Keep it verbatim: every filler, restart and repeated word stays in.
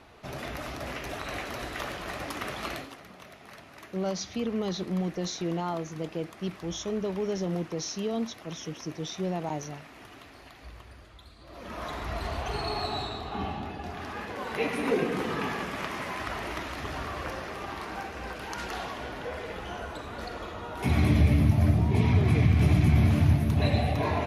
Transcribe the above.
Les firmes mutacionals d'aquest tipus són degudes a mutacions per substitució de base.